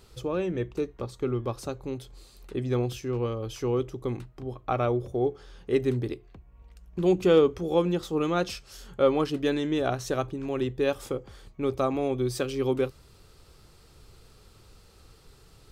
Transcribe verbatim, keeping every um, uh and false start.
soirée, mais peut-être parce que le Barça compte évidemment sur, euh, sur eux, tout comme pour Araujo et Dembélé. Donc euh, pour revenir sur le match, euh, moi j'ai bien aimé assez rapidement les perfs, notamment de Sergi Roberto.